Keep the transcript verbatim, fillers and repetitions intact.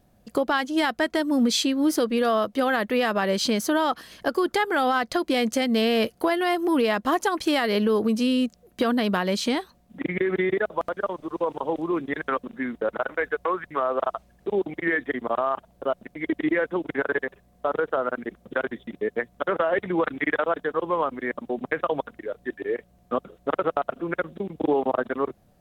ကိုပါကြီးကပတ်သက်မှုမရှိဘူးဆိုပြီးတော့ပြောတာတွေ့ရပါတယ်ရှင်ဆိုတော့အခုတက်မတော်ကထုတ်ပြန်ချက်နဲ့ကွဲလွဲမှုတွေကဘာကြောင့်ဖြစ်ရတယ်လို့ဝန်ကြီးပြောနိုင်ပါလဲရှင်ဒီကေဘီကဘာကြောင့်သူတို့ကမဟုတ်ဘူးလို့ညင်းနေတော့မသိဘူးဒါပေမဲ့ကျွန်တော်စီမှာကသူ့ကိုမိတဲ့အချိန်မှာဒီကေဘီကထုတ်ပြတဲ့စာရက်စာတမ်းတွေကြားရရှိတယ်နောက်တော့အဲ့လူကနေတာကကျွန်တော်ဘက်မှာနေတာပုံမဲဆောင်မှနေတာဖြစ်တယ်နော်နောက်တော့သူနဲ့သူ့ပေါ်မှာကျွန်တော်